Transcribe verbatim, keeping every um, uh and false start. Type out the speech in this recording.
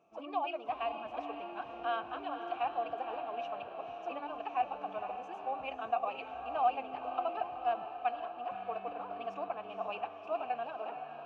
So இந்த oil நீங்கள் hair massage கொடுத்தீங்கன்னா அங்கே வந்துட்டு ஹேர் ஃபாலிகல்ஸை நல்லா நரிஷ் பண்ணி கொடுக்கும். ஸோ இதனால் உங்களுக்கு ஹேர் ஃபால் கண்ட்ரோல் ஆகும். திஸ் இஸ் ஹோம் மேட் அந்த ஆயில். இந்த ஆயிலை நீங்கள் அப்பப்போ பண்ணி நீங்கள் போட போட்டுக்கணும். நீங்கள் ஸ்டோர் பண்ணாதீங்க. இந்த ஆயிலை ஸ்டோர் பண்ணுறதுனால அதோட